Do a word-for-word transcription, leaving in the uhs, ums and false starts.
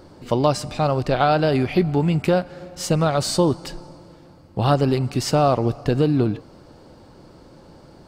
فالله سبحانه وتعالى يحب منك سماع الصوت وهذا الانكسار والتذلل.